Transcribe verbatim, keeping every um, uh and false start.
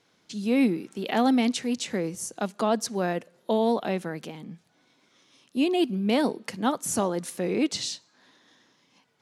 you the elementary truths of God's word all over again. You need milk, not solid food.